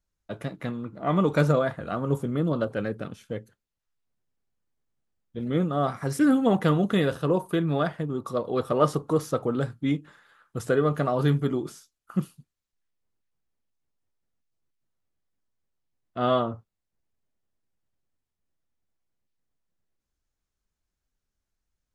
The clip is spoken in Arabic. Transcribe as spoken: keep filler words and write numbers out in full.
كان كان عملوا كذا واحد، عملوا فيلمين ولا ثلاثة مش فاكر. فيلمين اه، حسيت ان هم كانوا ممكن يدخلوه في فيلم واحد ويخل- ويخلصوا القصة كلها فيه، بس تقريبا كانوا عاوزين فلوس. اه.